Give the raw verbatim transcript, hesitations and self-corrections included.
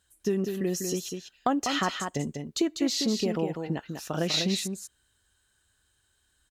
dünnflüssig und hat den typischen Geruch nach frischem